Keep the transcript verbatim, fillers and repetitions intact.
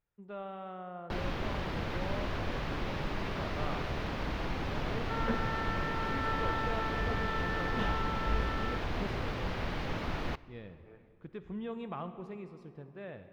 다 예, 그때 분명히 마음고생이 있었을 텐데